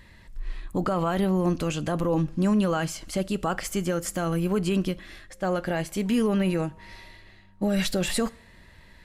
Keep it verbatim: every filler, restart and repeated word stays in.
Уговаривал он тоже добром, не унялась, всякие пакости делать стала, его деньги стала красть, и бил он ее. Ой, что ж, все